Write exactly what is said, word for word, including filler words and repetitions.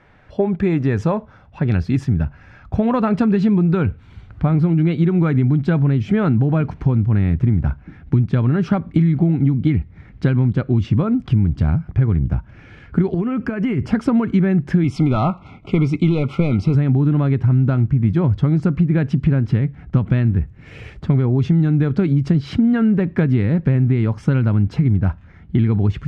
홈페이지에서 확인할 수 있습니다. 콩으로 당첨되신 분들 방송 중에 이름과 아이디 문자 보내주시면 모바일 쿠폰 보내드립니다. 문자 번호는 샵 일공육일, 짧은 문자 오십 원, 긴 문자 백 원입니다. 그리고 오늘까지 책 선물 이벤트 있습니다. 케이비에스 일 에프엠 세상의 모든 음악의 담당 피디죠. 정윤서 피디가 집필한 책 더 밴드, 천구백오십 년대부터 이천십 년대까지의 밴드의 역사를 담은 책입니다. 읽어보고 싶으신